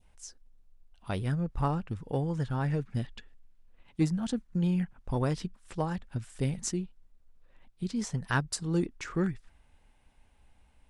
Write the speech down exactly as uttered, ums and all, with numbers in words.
I am a part of all that I have met. It is not a mere poetic flight of fancy. It is an absolute truth.